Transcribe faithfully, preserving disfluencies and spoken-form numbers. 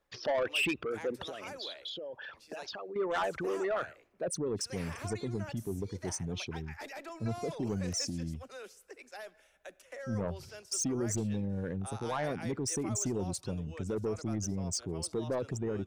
far like, cheaper than planes. So that's like, how we arrived where we are. Way? That's well explained, because like, I think when people look at this that? initially, I, I, I don't and especially know. when they it's see, just one of those things. I have a terrible you know, sense of Sila's in there, and it's like, uh, well, why aren't Nicholls State and Sila just playing? Because they're both Louisiana schools. But well, because they already